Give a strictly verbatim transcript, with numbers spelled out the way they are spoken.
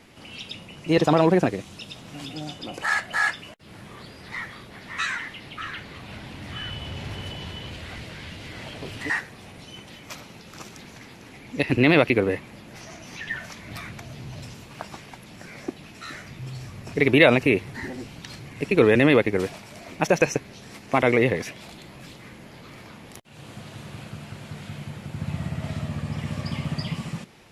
এই এটা সামার উঠে গেছে নাকি নেমে বাকি করবে এটা কি বিড়াল নাকি কি করবে নেমে বাকি করবে আস্তে আস্তে আস্তে পাটা গলে হয়ে গেছে